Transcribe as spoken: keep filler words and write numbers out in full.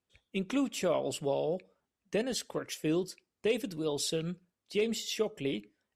Include Charles Wall, Dennis Crutchfield, David Wilson, James Shockley